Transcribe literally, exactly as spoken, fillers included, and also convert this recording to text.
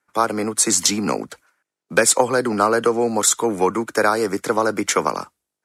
pár minut si zdřímnout, bez ohledu na ledovou mořskou vodu, která je vytrvale bičovala.